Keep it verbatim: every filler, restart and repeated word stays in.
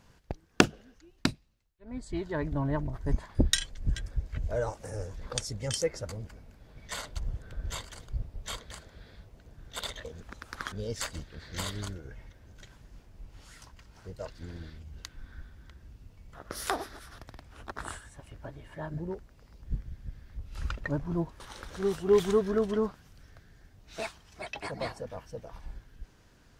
J'ai jamais essayé direct dans l'herbe en fait. Alors, euh, quand c'est bien sec, ça bombe. Mais c'est c'est parti. Ça fait pas des flammes, boulot. Ouais, boulot. Boulot, boulot, boulot, boulot, boulot. Ça part, ça part, ça part.